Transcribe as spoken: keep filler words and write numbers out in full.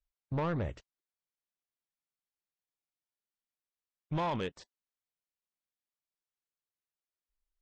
Marmot. Marmot.